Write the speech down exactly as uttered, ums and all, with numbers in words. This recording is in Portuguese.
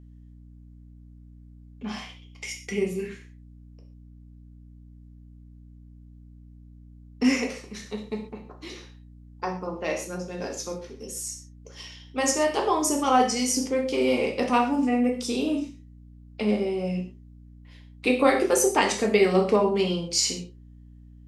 Ai, que tristeza. Acontece nas melhores famílias. Mas foi até bom você falar disso, porque eu tava vendo aqui. é, Que cor que você tá de cabelo atualmente?